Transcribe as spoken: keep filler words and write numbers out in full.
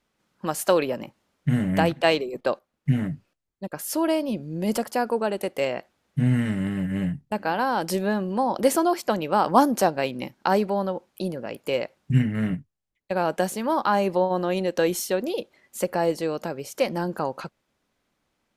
まあ、ストーリーやねん。大うん体で言うと。うんうんなんかそれにめちゃくちゃ憧れてて、うんうんうんだから自分も、で、その人にはワンちゃんがいんねん。相棒の犬がいて。うんうんだから私も相棒の犬と一緒に世界中を旅して何かを